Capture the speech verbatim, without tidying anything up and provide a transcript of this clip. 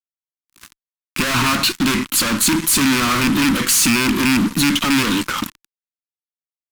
Gerhard lebt seit siebzehn Jahren im Exil in Südamerika.